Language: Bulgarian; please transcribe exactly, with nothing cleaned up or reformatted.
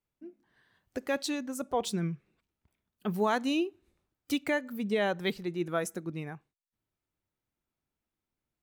Така че да започнем. Влади, ти как видя две хиляди и двадесета година?